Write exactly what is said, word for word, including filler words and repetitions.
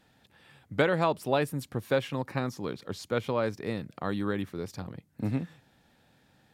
BetterHelp's licensed professional counselors are specialized in, are you ready for this, Tommy? Mm-hmm.